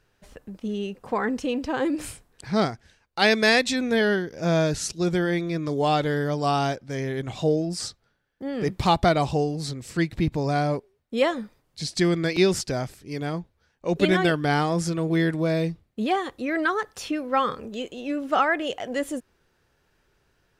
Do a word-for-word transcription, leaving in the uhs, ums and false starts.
The quarantine times. Huh. I imagine they're uh, slithering in the water a lot. They're in holes. Mm. They pop out of holes and freak people out. Yeah. Just doing the eel stuff, you know? Opening you know, their mouths in a weird way. Yeah, you're not too wrong. You, you've already... This is